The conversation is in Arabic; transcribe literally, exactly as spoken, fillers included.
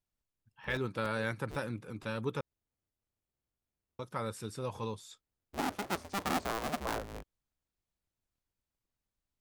حلو. انت يعني انت انت انت, انت يا بوتا اتفرجت على السلسله وخلاص؟